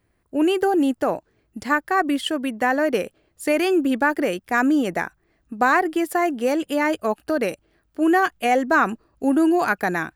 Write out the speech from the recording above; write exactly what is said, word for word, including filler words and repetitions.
ᱩᱱᱤ ᱫᱚ ᱱᱤᱛᱚᱜ ᱰᱷᱟᱠᱟ ᱵᱤᱥᱥᱚᱵᱤᱫᱽᱫᱟᱞᱚᱭ ᱨᱮ ᱥᱮᱨᱮᱧ ᱵᱤᱵᱷᱟᱜᱽ ᱨᱮᱭ ᱠᱟᱹᱢᱤ ᱮᱫᱟ ᱾ ᱵᱟᱨ ᱜᱮᱥᱟᱭ ᱜᱮᱞ ᱮᱭᱟᱭ ᱚᱠᱛᱚ ᱨᱮ ᱯᱩᱱᱟᱜ ᱮᱞᱵᱟᱢ ᱩᱰᱩᱠᱚᱜ ᱟᱠᱟᱱᱟ ᱾